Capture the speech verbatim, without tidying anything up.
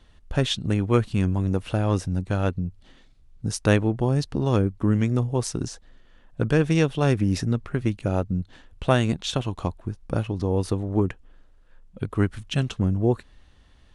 patiently working among the flowers in the garden, the stable boys below grooming the horses, a bevy of ladies in the privy garden playing at shuttlecock with battledores of wood, a group of gentlemen walking